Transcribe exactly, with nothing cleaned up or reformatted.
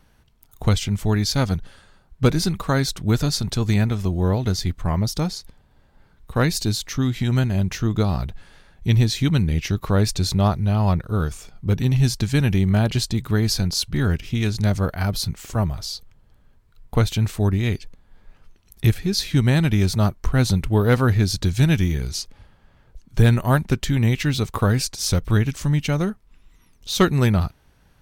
Question forty-seven. But isn't Christ with us until the end of the world, as he promised us? Christ is true human and true God. In his human nature, Christ is not now on earth, but in his divinity, majesty, grace, and spirit, he is never absent from us. Question forty-eight. If his humanity is not present wherever his divinity is, then aren't the two natures of Christ separated from each other? Certainly not.